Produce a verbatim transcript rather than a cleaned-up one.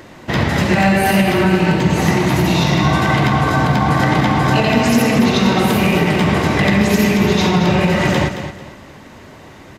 Every single job there, every single job there.